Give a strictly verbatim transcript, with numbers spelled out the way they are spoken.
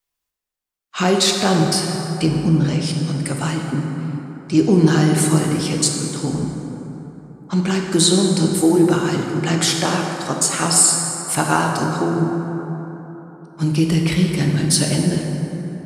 Halt stand dem Unrechten und Gewalten, die unheilvoll dich jetzt bedrohen. Und bleib gesund und wohlbehalten, bleib stark trotz Hass, Verrat und Hohn. Und geht der Krieg einmal zu Ende,